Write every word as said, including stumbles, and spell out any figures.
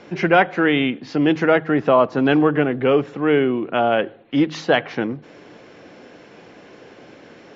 Introductory, some introductory thoughts, and then we're going to go through uh, each section.